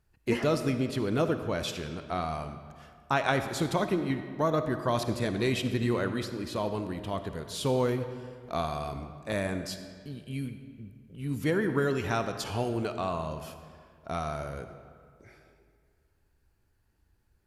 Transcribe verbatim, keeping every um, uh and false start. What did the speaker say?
It does lead me to another question. Um, I, I, so talking, you brought up your cross-contamination video. I recently saw one where you talked about soy, um, and you you very rarely have a tone of uh,